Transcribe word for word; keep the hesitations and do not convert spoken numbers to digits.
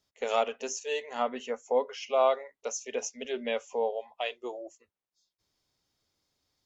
Gerade deswegen habe ich ja vorgeschlagen, dass wir das Mittelmeerforum einberufen.